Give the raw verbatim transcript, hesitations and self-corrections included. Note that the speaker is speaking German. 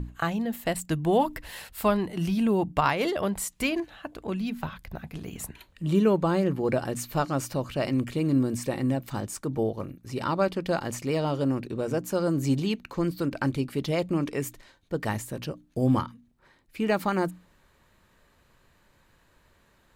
Eine feste Burg von Lilo Beil und den hat Uli Wagner gelesen. Lilo Beil wurde als Pfarrerstochter in Klingenmünster in der Pfalz geboren. Sie arbeitete als Lehrerin und Übersetzerin, sie liebt Kunst und Antiquitäten und ist begeisterte Oma. Viel davon hat